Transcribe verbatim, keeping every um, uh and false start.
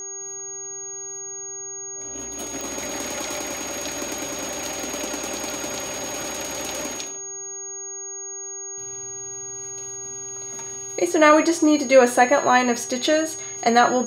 Okay, so now we just need to do a second line of stitches, and that will